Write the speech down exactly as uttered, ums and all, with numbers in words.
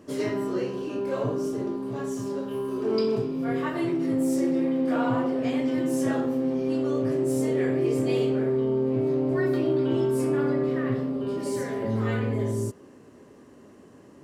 Stiffly he goes in quest of food. For having considered God and himself, he will consider his neighbor. For if he meets another cat, he will do certain kindness.